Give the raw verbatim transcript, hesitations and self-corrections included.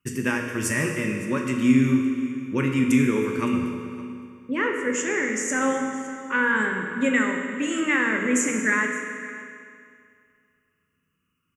did that present, and what did you what did you do to overcome them? Yeah, for sure. So, um, you know, being a recent grad